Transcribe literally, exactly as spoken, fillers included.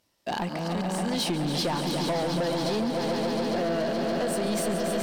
来咨询一下，我们已经呃二十一世